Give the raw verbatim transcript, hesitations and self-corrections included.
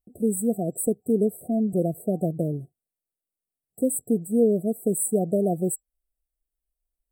plaisir à accepter l'offrande de la foi d'Abel. Qu'est-ce que Dieu aurait fait si Abel avait